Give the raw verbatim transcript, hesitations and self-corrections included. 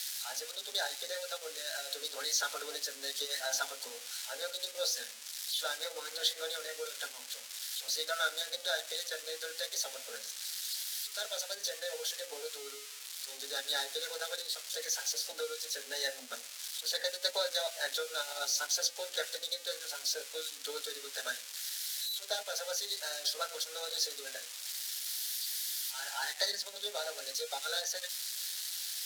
আর যেমন তুমি আইপিএল এর কথা বললে তুমি ধোনি সাপোর্ট বলে চেন্নাইকে সাপোর্ট করো, আমিও কিন্তু পুরো সেম। সো আমিও মহেন্দ্র সিং ধোনি অনেক বড় একটা ভক্ত, সো সেই কারণে আমিও কিন্তু আইপিএল চেন্নাই দলটাকে সাপোর্ট করে দিই। তার পাশাপাশি চেন্নাই অবশ্যই বড় দল, যদি আমি আইপিএল এর কথা বলি সব থেকে সাকসেসফুল দল হচ্ছে চেন্নাই আর মুম্বাই। তো সেক্ষেত্রে দেখো যে একজন সাকসেসফুল ক্যাপ্টেনই কিন্তু একজন সাকসেসফুল দল তৈরি করতে পারে। তো তার পাশাপাশি সবার পছন্দ হচ্ছে সেই দলটাই। আর আরেকটা জিনিস বন্ধু তুমি ভালো বলে যে বাংলাদেশের